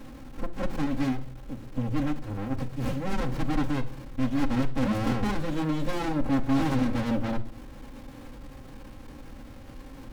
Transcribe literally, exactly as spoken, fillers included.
똑같은 이제 얘기를 들어 특히 유명한 세계에서 얘기가 나왔다면 그래서 좀 이재용 그 보유자에 대한